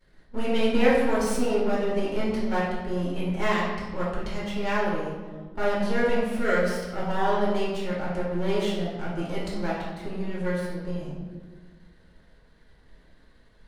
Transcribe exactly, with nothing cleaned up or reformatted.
We may therefore see whether the intellect be in act or potentiality by observing first of all the nature of the relation of the intellect to universal being.